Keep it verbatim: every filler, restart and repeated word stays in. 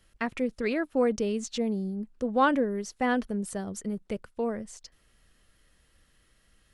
After three or four days' journeying, the wanderers found themselves in a thick forest.